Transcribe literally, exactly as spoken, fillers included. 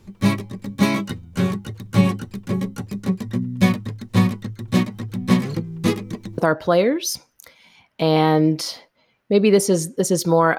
with our players. And maybe this is this is more